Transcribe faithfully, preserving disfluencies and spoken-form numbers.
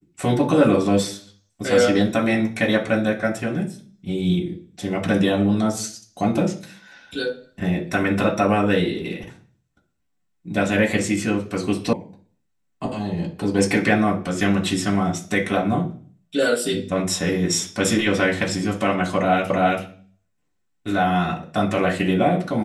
Fue un poco de los dos. O sea, si Pero, bien también quería aprender canciones y sí me aprendí algunas cuantas, claro, eh, también trataba de, de hacer ejercicios, pues justo, eh, pues ves que el piano pues tiene muchísimas teclas, ¿no? claro, sí. Entonces, pues sí, o sea, ejercicios para mejorar, mejorar la, tanto la agilidad como